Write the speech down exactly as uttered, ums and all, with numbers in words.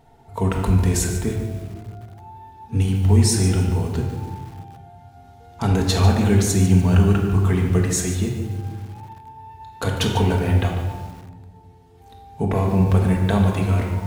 கொடுக்கும் தேசத்தில் நீ போய் சேரும்போது அந்த ஜாதிகள் செய்யும் அருவருப்புகளின்படி செய்ய கற்றுக்கொள்ள வேண்டாம். உபாகமம் பதினெட்டாம் அதிகாரம்